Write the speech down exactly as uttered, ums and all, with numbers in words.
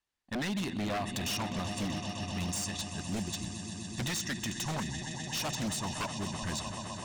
Immediately after Champmathieu had been set at liberty, the district attorney shut himself up with the president.